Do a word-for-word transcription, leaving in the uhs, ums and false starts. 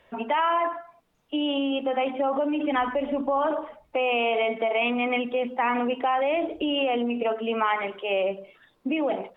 i tot això condicionat per supost per el terreny en el que estan ubicades i el microclima en el que viuen.